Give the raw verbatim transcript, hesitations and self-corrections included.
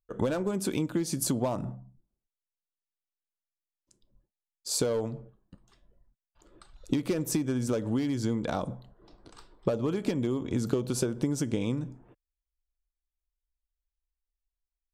when I'm going to increase it to one, so you can see that it's like really zoomed out. But what you can do is go to settings again